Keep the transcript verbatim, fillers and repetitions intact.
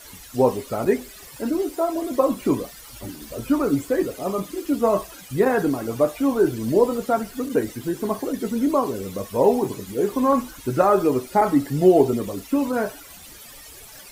was a tzaddik, and there was someone about tshuva. And about tshuva, we say that Rambam teaches us, yeah, the mind of about tshuva is more than a tzaddik, but basically it's a machlokes in Gemara. But Bo, with Rabbi Yochanan, the dark of a tzaddik more than about tshuva.